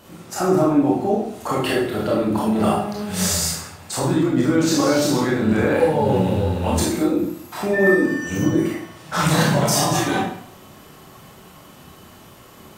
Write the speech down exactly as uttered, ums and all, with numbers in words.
산삼을 먹고 그렇게 됐다는 겁니다. 저도 이걸 믿을지 말할지 모르겠는데 음. 어쨌든 풍은 유능하게 진실은